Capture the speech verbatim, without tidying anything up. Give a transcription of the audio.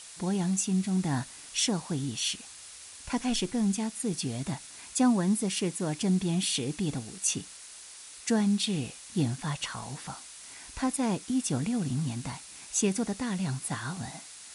博洋心中的社会意识。他开始更加自觉地将文字视作针砭时弊的武器。专制引发嘲讽，他在一九六零年代写作的大量杂文